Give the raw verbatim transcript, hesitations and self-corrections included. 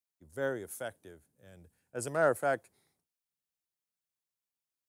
very effective. And as a matter of fact,